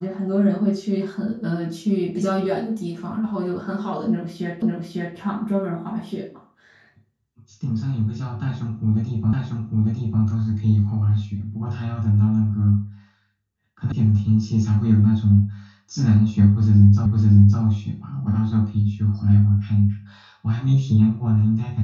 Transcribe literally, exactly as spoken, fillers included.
很多人会去很呃去比较远的地方，然后有很好的那种雪那种雪场专门滑雪嘛。顶上有个叫戴森湖的地方，戴森湖的地方倒是可以滑滑雪，不过它要等到那个可能点的天气才会有那种自然雪或者人造或者人造雪吧，我到时候可以去滑一滑看一看。我还没体验过呢，应该感